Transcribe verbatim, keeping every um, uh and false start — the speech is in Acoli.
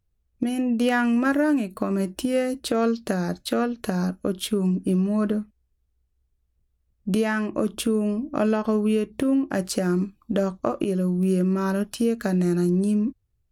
Min dyang ma rangi kome tye col tar col tar ocung i mwodo. Dyang ocung oloko wiye tung acam dok oilo wiye malo tye ka neno anyim.